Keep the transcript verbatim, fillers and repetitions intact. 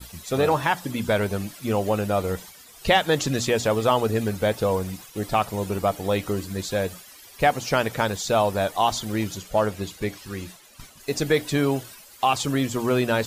So they don't have to be better than, you know, one another. Cat mentioned this yesterday. I was on with him and Beto, and we were talking a little bit about the Lakers, and they said Cat was trying to kind of sell that Austin Reeves is part of this big three. It's a big two. Austin Reeves is a really nice